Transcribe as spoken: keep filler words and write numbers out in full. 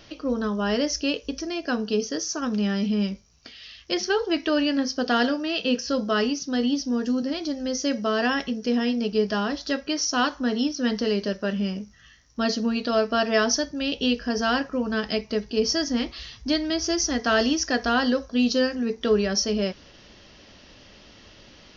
Corona virus के इतने कम cases सामने आए हैं। इस वक्त विक्टोरियन अस्पतालों में एक सौ बाईस मरीज मौजूद हैं, जिनमें से बारह इंतहाई निगहदाश्त जबकि सात मरीज वेंटिलेटर पर हैं। मजमूई तौर पर रियासत में एक हज़ार कोरोना एक्टिव केसेस हैं, जिनमें से सैंतालीस का ताल्लुक रीजनल विक्टोरिया से है।